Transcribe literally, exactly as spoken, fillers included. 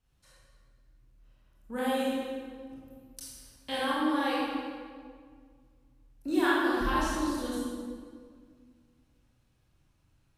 right? And I'm like, yeah, I'm like, high school's just